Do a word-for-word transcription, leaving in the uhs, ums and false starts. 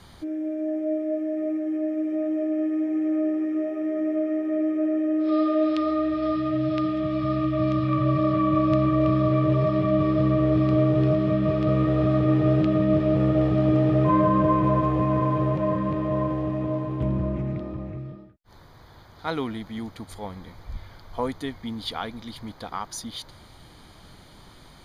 Hallo liebe YouTube-Freunde, heute bin ich eigentlich mit der Absicht